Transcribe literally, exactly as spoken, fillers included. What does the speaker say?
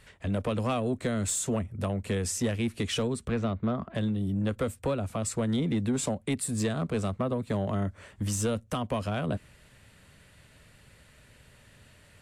Elle n'a pas le droit à aucun soin. Donc, euh, s'il arrive quelque chose, présentement, elles ils ne peuvent pas la faire soigner. Les deux sont étudiants présentement, donc ils ont un visa temporaire.